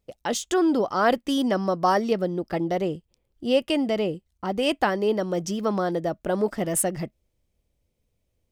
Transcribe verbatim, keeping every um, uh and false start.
ಅಷ್ಟೊಂದು ಆರ್ತಿ ನಮ್ಮ ಬಾಲ್ಯವನ್ನು ಕಂಡರೆ, ಏಕೆಂದರೆ ಅದೇ ತಾನೇ ನಮ್ಮ ಜೀವಮಾನದ ಪ್ರಮುಖ ರಸಘಟ್ಟ.